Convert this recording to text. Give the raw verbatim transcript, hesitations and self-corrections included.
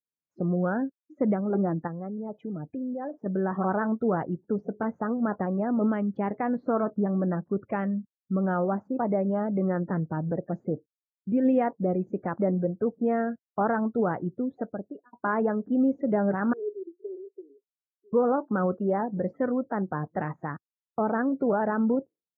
Semua sedang lengan tangannya, cuma tinggal sebelah orang tua itu sepasang matanya memancarkan sorot yang menakutkan, mengawasi padanya dengan tanpa berkesit. Dilihat dari sikap dan bentuknya, orang tua itu seperti apa yang kini sedang ramai diselidiki. Golok maut, ia berseru tanpa terasa. Orang tua rambut